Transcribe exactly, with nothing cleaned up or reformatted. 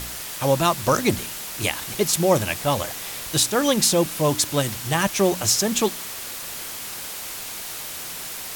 How about burgundy? Yeah, it's more than a color. The Sterling Soap folks blend natural, essential